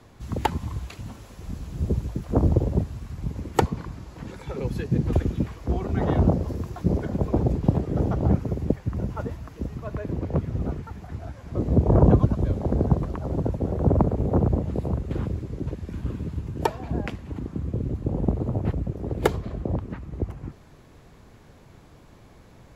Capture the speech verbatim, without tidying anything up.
教えてください。ボール投げや。